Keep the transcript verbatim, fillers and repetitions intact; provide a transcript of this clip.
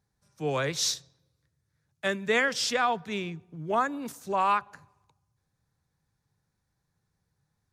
voice, and there shall be one flock